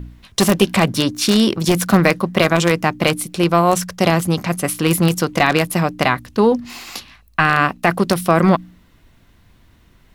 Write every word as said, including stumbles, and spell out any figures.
Čo sa týka detí, v detskom veku prevažuje tá precitlivosť, ktorá vzniká cez sliznicu tráviaceho traktu a takúto formu